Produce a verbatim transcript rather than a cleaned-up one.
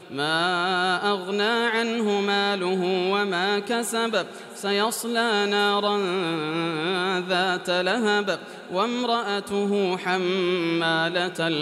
ما أغنى عنه ماله وما كسب سيصلى نارا ذات لهب وامرأته حمالة